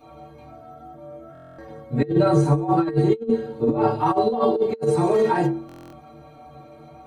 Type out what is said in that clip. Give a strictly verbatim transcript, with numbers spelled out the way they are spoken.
mendan savol ayting va Alloh unga savol ayt